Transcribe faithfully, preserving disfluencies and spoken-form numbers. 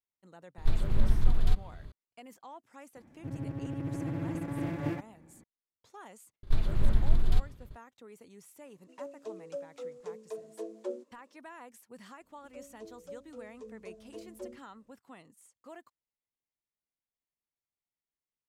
leather bags, and so much more. And is all priced at fifty to eighty percent less than similar brands. Plus, it only works with factories that use safe and ethical manufacturing practices. Pack your bags with high-quality essentials you'll be wearing for vacations to come with Quince. Go to